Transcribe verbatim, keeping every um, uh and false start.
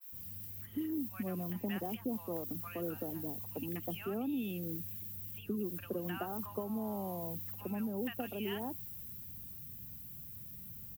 Bueno, muchas gracias por, por la comunicación y si preguntabas cómo, cómo me gusta en realidad.